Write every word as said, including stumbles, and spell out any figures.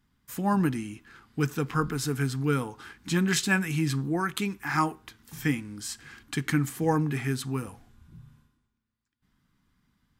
conformity with the purpose of his will? Do you understand that he's working out things to conform to his will?